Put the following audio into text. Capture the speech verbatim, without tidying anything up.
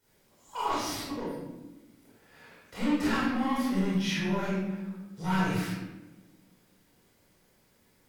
Awesome. Take time off and enjoy life.